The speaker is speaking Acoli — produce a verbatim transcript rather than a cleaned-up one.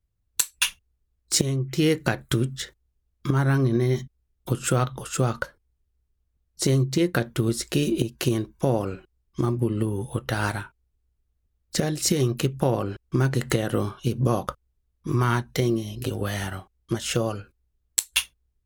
Ceng tye ka tuc ma rangine ocwak ocwak. Ceng tye ka tuc ki i kin pol ma bulu otara. Cal ceng ki pol ma kiketo i bok ma tenge kiwero macol.